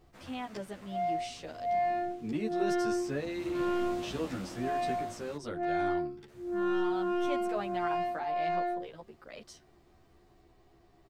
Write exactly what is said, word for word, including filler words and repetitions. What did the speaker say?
Can doesn't mean you should. Needless to say, children's theater ticket sales are down. Uh, kids going there on Friday. Hopefully it'll be great.